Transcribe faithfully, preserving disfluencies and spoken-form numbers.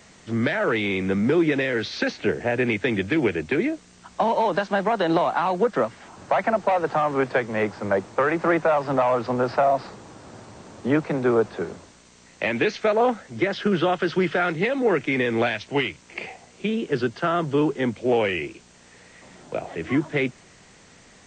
Marrying the millionaire's sister had anything to do with it, do you? Oh, oh, that's my brother-in-law, Al Woodruff. If I can apply the Tom Vu techniques and make thirty-three thousand dollars on this house, you can do it too. And this fellow, guess whose office we found him working in last week? He is a Tom Vu employee. Well, if you pay